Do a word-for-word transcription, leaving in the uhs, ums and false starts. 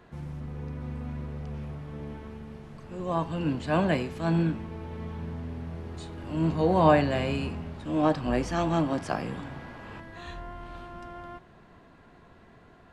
佢話佢唔想離婚，仲好愛你，仲話同你生翻個仔咯。